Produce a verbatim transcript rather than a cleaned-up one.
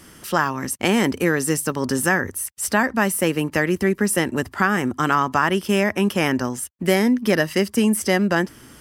flowers, and irresistible desserts. Start by saving thirty-three percent with Prime on all body care and candles. Then get a fifteen stem bunch